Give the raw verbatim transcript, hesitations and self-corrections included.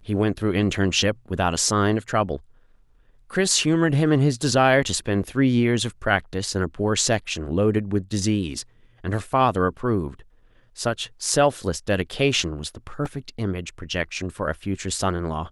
he went through internship without a sign of trouble. Chris humored him in his desire to spend three years of practice in a poor section loaded with disease, and her father approved. Such selfless dedication was the perfect image projection for a future son-in-law.